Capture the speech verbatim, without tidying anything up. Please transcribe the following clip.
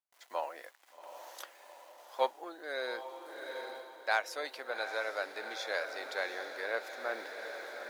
ماهیه. خب اون درسایی که به نظر بنده میشه از این جریان گرفت، من